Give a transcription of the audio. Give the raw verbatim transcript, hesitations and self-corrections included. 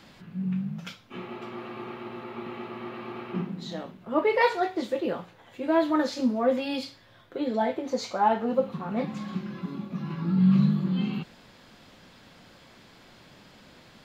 So, I hope you guys liked this video. If you guys want to see more of these, please like and subscribe, leave a comment.